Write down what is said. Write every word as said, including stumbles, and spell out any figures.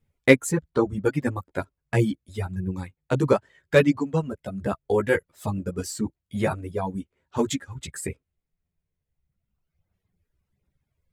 Accept ꯇꯧꯕꯤꯕꯒꯤꯗꯃꯛꯇ ꯑꯩ ꯌꯥꯝꯅ ꯅꯨꯡꯉꯥꯏ ꯑꯗꯨꯒ ꯀꯔꯤꯒꯨꯝꯕ ꯃꯇꯝꯗ ꯑꯣꯔꯗꯔ ꯐꯪꯗꯕꯁꯨ ꯌꯥꯝꯅ ꯌꯥꯎꯏ ꯍꯧꯖꯤꯛ ꯍꯧꯖꯤꯛꯁꯦ꯫